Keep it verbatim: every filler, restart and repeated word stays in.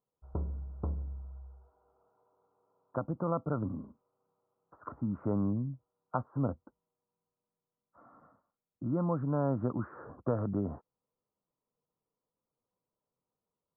Kapitola první. Vzkříšení a smrt. Je možné, že už tehdy